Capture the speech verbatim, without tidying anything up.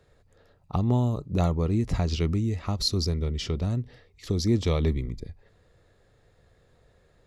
اما درباره تجربه حبس و زندانی شدن یک توضیح جالبی میده.